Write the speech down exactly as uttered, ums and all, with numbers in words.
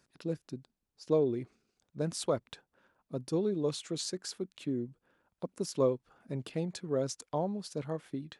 It lifted, slowly, then swept, a dully lustrous six-foot cube, up the slope and came to rest almost at her feet.